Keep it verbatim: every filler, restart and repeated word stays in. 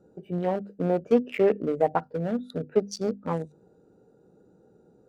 Étudiante, notez que les appartements sont petits en